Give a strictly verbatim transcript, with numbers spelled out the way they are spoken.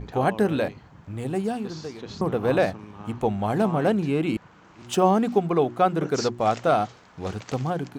குவார்ட்டர்ல நிலையா இருந்த என்னோட விலை இப்போ மழை மழைன்னு ஏறி சாணி கொம்புல உட்கார்ந்து இருக்கிறத பார்த்தா வருத்தமா இருக்கு.